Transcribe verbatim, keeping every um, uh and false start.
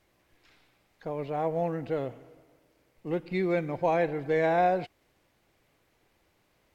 because I wanted to look you in the white of the eyes